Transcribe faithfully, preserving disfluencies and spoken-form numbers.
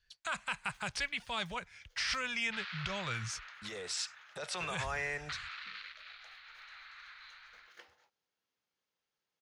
seventy-five what? Trillion dollars. Yes, that's on the high end.